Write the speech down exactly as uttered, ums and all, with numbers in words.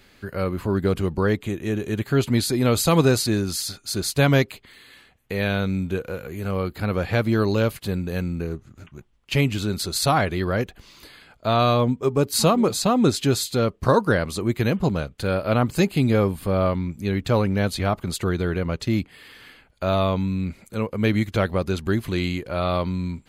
uh, before we go to a break, it, it, it occurs to me, so, you know, some of this is systemic and, uh, you know, a kind of a heavier lift and, and uh, changes in society, right? Um, but some some is just uh, programs that we can implement. Uh, and I'm thinking of, um, you know, you're telling Nancy Hopkins' story there at M I T. Um, maybe you could talk about this briefly. Um,